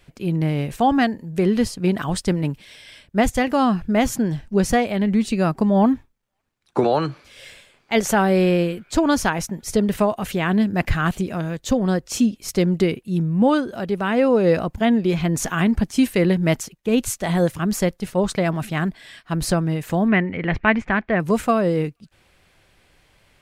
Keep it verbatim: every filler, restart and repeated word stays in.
En øh, formand væltes ved en afstemning. Mads Dalgaard Madsen, U S A-analytiker. Godmorgen. Godmorgen. Altså øh, to hundrede og seksten stemte for at fjerne McCarthy, og to hundrede og ti stemte imod, og det var jo øh, oprindeligt hans egen partifælle, Matt Gaetz, der havde fremsat det forslag om at fjerne ham som øh, formand. Lad os bare lige starte der. Hvorfor øh,